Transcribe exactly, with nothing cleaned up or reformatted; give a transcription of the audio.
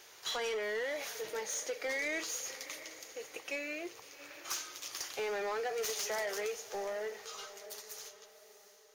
planner with my stickers, my stickers, and my mom got me this dry erase board.